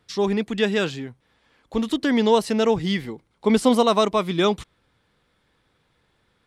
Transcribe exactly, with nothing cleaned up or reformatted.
O cachorro nem podia reagir. Quando tudo terminou, a cena era horrível. Começamos a lavar o pavilhão.